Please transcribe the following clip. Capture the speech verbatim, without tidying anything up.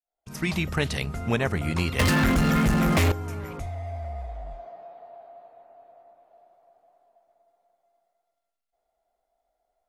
three D printing whenever you need it.